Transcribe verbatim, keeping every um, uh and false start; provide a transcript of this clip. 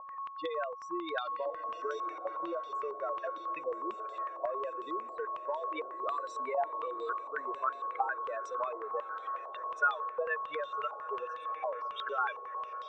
J L C on Vault was great. Like, new episodes out every single week. All you have to do is search Baldy on the Odyssey app or wherever you find your podcast, and while you're there, check us out. BetMGM tonight. Give us a follow, subscribe.